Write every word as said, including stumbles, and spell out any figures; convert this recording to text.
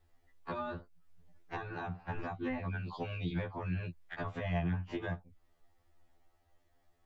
เอออันดับอันดับแรกมันคงหนีไม่พ้นกาแฟนะที่แบบ